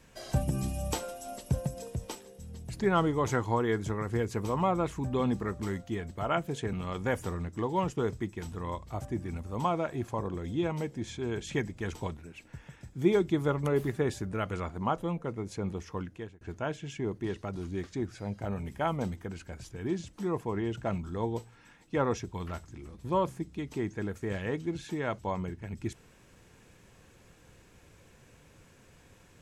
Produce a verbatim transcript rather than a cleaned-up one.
Στην αμιγώς εγχώρια ειδησιογραφία της εβδομάδας φουντώνει η προεκλογική αντιπαράθεση ενώ δεύτερων εκλογών. Στο επίκεντρο αυτή την εβδομάδα η φορολογία με τις ε, σχετικές κόντρες. Δύο κυβερνοεπιθέσεις στην Τράπεζα Θεμάτων κατά τις ενδοσχολικές εξετάσεις, οι οποίες πάντως διεξήχθησαν κανονικά με μικρές καθυστερήσεις. Πληροφορίες κάνουν λόγο για ρωσικό δάκτυλο. Δόθηκε και η τελευταία έγκριση από αμερικανική